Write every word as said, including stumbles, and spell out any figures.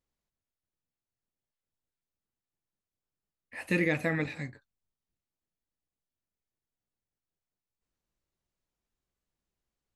هترجع تعمل حاجة.